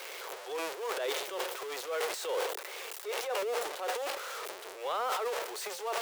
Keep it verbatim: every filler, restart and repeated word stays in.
বন্ধুৰ দায়িত্বত থৈ যোৱাৰ পিছত এতিয়া মোৰ কোঠাটো ধোঁৱা আৰু পচি যোৱা